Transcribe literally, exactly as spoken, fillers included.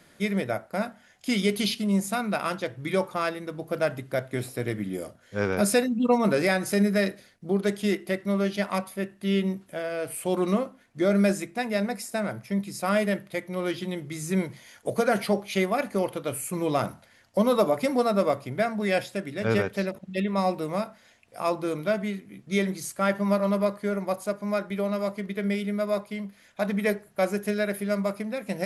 yirmi dakika ki yetişkin insan da ancak blok halinde bu kadar dikkat gösterebiliyor. Ha, Evet. senin durumunda yani seni de buradaki teknolojiye atfettiğin e, sorunu görmezlikten gelmek istemem. Çünkü sahiden teknolojinin bizim o kadar çok şey var ki ortada sunulan. Ona da bakayım, buna da bakayım. Ben bu yaşta bile cep Evet. telefonu elime aldığıma aldığımda bir diyelim ki Skype'ım var ona bakıyorum, WhatsApp'ım var bir de ona bakayım, bir de mailime bakayım. Hadi bir de gazetelere falan bakayım derken